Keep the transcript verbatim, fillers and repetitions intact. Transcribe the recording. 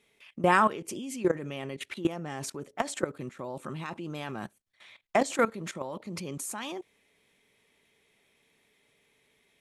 Now it's easier to manage P M S with Estro Control from Happy Mammoth. Estro Control contains science